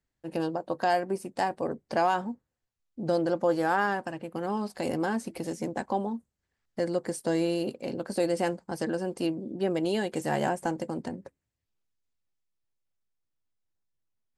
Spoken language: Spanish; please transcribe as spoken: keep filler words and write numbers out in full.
que nos va a tocar visitar por trabajo, dónde lo puedo llevar para que conozca y demás y que se sienta cómodo. Es lo que estoy, es lo que estoy deseando, hacerlo sentir bienvenido y que se vaya bastante contento.